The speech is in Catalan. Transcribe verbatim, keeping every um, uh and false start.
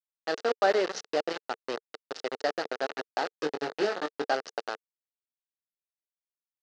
El seu pare era psiquiatre infantil, especialitzat en retard mental i dirigia un hospital estatal.